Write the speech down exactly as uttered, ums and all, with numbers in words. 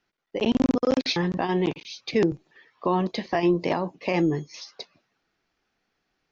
The Englishman vanished too, gone to find the alchemist.